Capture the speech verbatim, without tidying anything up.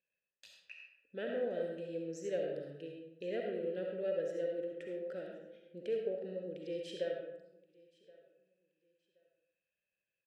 Maama wange ye muzira wange era buli lunaku lw'abazira bwe lutuuka nteekwa okumugulira ekirabo.